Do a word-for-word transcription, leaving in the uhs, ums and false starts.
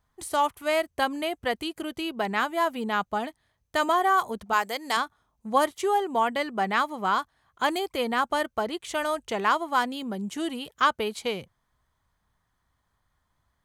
Software તમને પ્રતિકૃતિ બનાવ્યા વિના પણ તમારા ઉત્પાદનના વર્ચ્યુઅલ મોડલ બનાવવા અને તેના પર પરીક્ષણો ચલાવવાની મંજૂરી આપે છે.